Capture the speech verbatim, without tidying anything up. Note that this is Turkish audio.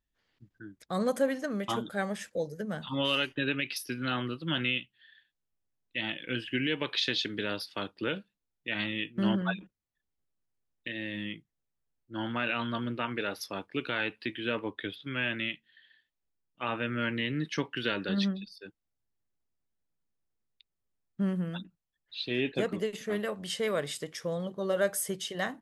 Hı. Anlatabildim mi? Çok Tam, karmaşık oldu, değil mi? tam olarak ne demek istediğini anladım. Hani yani özgürlüğe bakış açım biraz farklı. Yani Hı normal hı. e, normal anlamından biraz farklı. Gayet de güzel bakıyorsun ve hani A V M örneğini çok güzeldi Hı hı. açıkçası. Hı hı. Şeye Ya bir takıldım de ben. şöyle bir şey var, işte çoğunluk olarak seçilen